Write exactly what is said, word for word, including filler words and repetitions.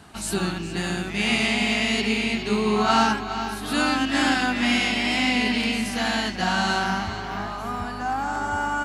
सुन मेरी दुआ सुन मेरी सदा